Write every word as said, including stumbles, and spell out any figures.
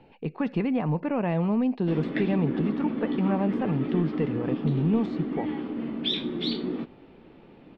e quel che vediamo per ora è un aumento dello spiegamento di truppe e un avanzamento ulteriore, quindi non si può